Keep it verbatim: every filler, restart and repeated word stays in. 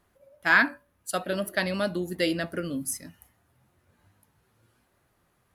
tá? Só para não ficar nenhuma dúvida aí na pronúncia.